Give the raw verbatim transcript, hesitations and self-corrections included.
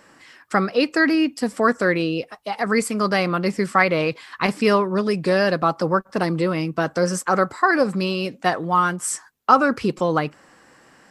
From eight thirty to four thirty every single day, Monday through Friday, I feel really good about the work that I'm doing. But there's this other part of me that wants other people like